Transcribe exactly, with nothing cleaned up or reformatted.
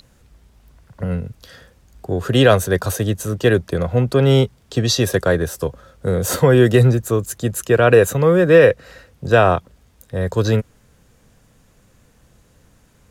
うん、こうフリーランスで稼ぎ続けるっていうのは本当に厳しい世界ですと、うん、そういう現実を突きつけられ、その上でじゃあ、えー、個人